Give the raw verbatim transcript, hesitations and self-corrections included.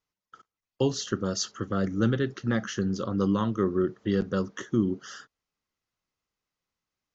Ulsterbus provide limited connections on the longer route via Belcoo.